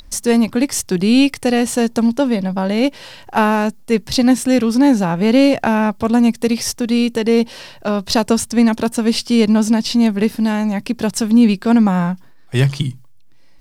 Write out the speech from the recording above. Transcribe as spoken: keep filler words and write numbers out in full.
Existuje několik studií, které se tomuto věnovaly a ty přinesly různé závěry a podle některých studií tedy uh, přátelství na pracovišti jednoznačně vliv na nějaký pracovní výkon má. A jaký?